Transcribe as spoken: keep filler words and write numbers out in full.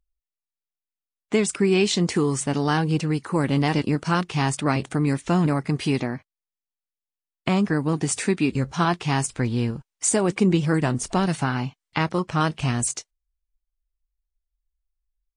There's creation tools that allow you to record and edit your podcast right from your phone or computer. Anchor will distribute your podcast for you, so it can be heard on Spotify, Apple Podcast,